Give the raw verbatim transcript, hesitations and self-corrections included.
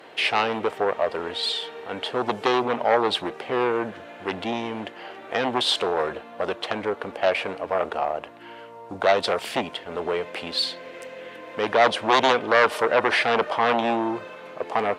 shine before others until the day when all is repaired, redeemed, and restored by the tender compassion of our God, who guides our feet in the way of peace. May God's radiant love forever shine upon you, upon our